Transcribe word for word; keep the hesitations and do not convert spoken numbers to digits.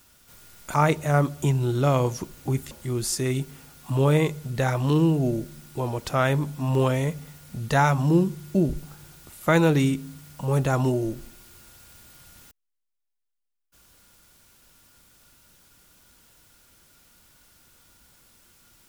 I am in love with you. Say, moi d'amour. One more time. Moi d'amour. Finally, moi d'amour.